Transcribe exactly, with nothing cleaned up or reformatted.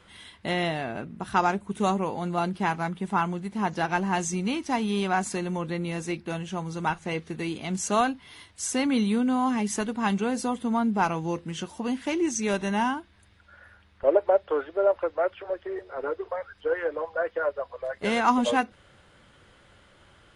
خبر کوتاه رو عنوان کردم که فرمودید حداقل هزینه تهیه وسایل مورد نیاز یک دانش آموز مقطع ابتدایی امسال سه میلیون و هشتصد و پنجاه هزار تومان برآورد میشه. خب این خیلی زیاده نه؟ حالا بعد توضیح بدم خدمت شما که این عدد رو من جای اعلام نکردم. حالا آها شاید